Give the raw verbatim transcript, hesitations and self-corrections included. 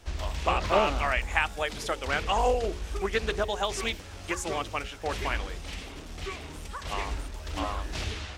Oh, Bob, Bob. Oh. All right, half life to start the round. Oh, we're getting the double hell sweep. Gets the launch punish force finally. Um, um,